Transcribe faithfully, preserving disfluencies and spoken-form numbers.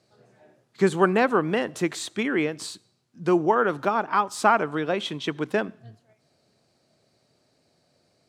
Because we're never meant to experience the Word of God outside of relationship with Him.